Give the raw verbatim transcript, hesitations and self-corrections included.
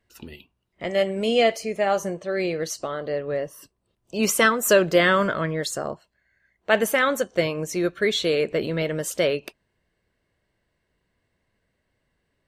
with me. And then Mia two thousand three responded with, "You sound so down on yourself. By the sounds of things, you appreciate that you made a mistake."